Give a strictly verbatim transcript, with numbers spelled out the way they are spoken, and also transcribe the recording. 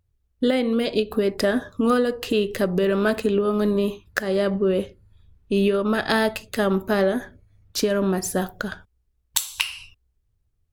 Lain me ikweta ngolo ki i kabedo ma kilwongo ni Kayabwe i yo ma a ki Kampala cito Masaka.